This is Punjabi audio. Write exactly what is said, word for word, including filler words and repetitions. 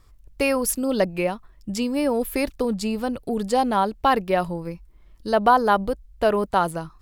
ਤੇ ਉਸਨੂੰ ਲੱਗਿਆ ਜਿਵੇਂ ਉਹ ਫਿਰ ਤੋਂ ਜੀਵਨ-ਊਰਜਾ ਨਾਲ ਭਰ ਗਿਆ ਹੋਵੇ, ਲਬਾ-ਲਬ ਤਰੋ-ਤਾਜ਼ਾ.